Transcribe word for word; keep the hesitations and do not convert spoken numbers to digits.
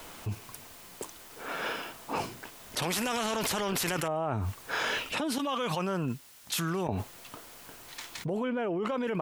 정신 나간 사람처럼 지내다 현수막을 거는 줄로 목을 맬 올가미를